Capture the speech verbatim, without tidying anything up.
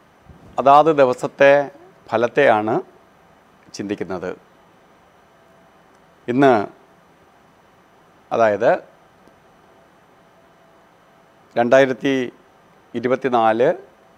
അതാത് ദിവസത്തെ ഫലത്തെയാണ് ചിന്തിക്കുന്നത്. ഇന്ന് അതായത് രണ്ടായിരത്തി ഇരുപത്തി നാല്